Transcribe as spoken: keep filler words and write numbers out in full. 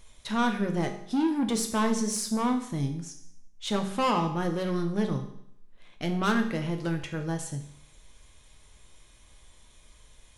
taught her that he who despises small things shall fall by little and little, and Monica had learned her lesson.